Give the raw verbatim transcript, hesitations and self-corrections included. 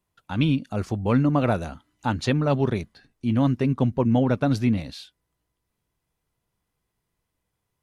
A mi el futbol no m'agrada, em sembla avorrit i no entenc com pot moure tants diners.